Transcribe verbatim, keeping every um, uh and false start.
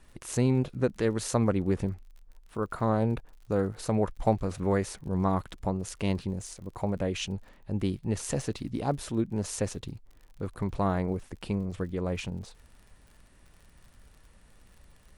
It seemed that there was somebody with him, for a kind, though somewhat pompous voice remarked upon the scantiness of accommodation and the necessity, the absolute necessity, of complying with the king's regulations.